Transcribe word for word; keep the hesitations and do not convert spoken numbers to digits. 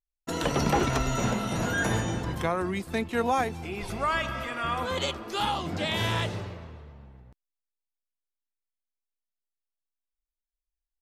You gotta rethink your life. He's right, you know. Let it go, Dad!